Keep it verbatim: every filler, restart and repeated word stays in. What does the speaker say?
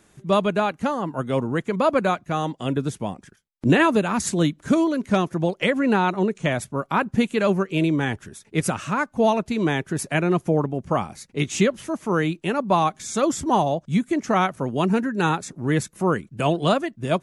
Bubba dot com or go to Rick and Bubba dot com under the sponsors. Now that I sleep cool and comfortable every night on a Casper, I'd pick it over any mattress. It's a high-quality mattress at an affordable price. It ships for free in a box so small you can try it for one hundred nights risk-free. Don't love it? They'll